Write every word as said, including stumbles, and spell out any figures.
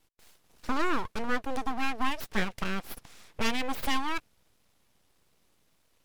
Hello, and welcome to the Weird Wives podcast. My name is Taylor.